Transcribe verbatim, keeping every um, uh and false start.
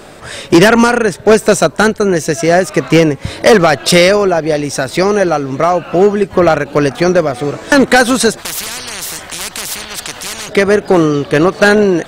y dar más respuestas a tantas necesidades que tiene, el bacheo, la vialización, el alumbrado público, la recolección de basura. En casos especiales, y hay que decirles que tienen que ver con que no están